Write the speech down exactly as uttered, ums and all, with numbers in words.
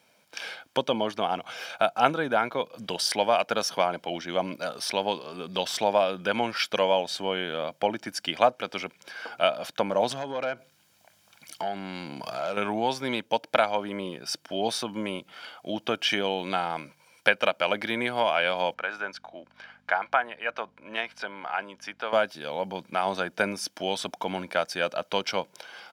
Potom možno áno. Andrej Danko doslova, a teraz schválne používam slovo doslova, demonstroval svoj politický hlad, pretože v tom rozhovore on rôznymi podprahovými spôsobmi útočil na Petra Pellegriniho a jeho prezidentskú kampaň. Ja to nechcem ani citovať, lebo naozaj ten spôsob komunikácie a to, čo